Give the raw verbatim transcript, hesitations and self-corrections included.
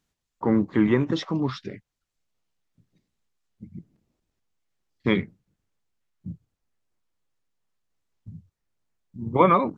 con clientes como usted. Sí. Bueno,